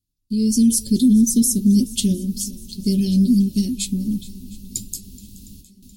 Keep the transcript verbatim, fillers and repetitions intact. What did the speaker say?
Users could also submit jobs to the run in batch mode.